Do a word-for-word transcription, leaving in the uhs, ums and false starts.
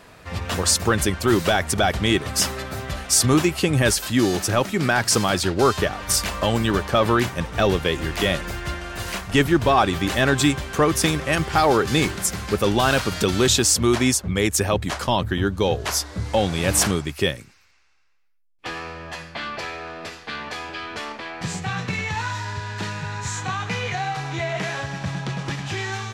or sprinting through back-to-back meetings. Smoothie King has fuel to help you maximize your workouts, own your recovery, and elevate your game. Give your body the energy, protein, and power it needs with a lineup of delicious smoothies made to help you conquer your goals. Only at Smoothie King.